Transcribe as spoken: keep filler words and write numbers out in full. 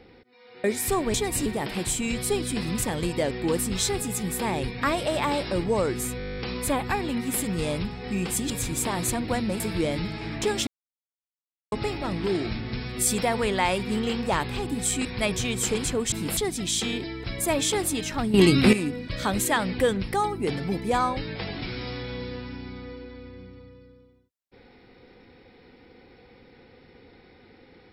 而作为设计亚太区最具影响力的国际设计竞赛 I A I Awards， 在二零一四年与集体旗下相关媒资源正式备忘录，期待未来引领亚太地区乃至全球实体设计师在设计创意领域航向更高远的目标。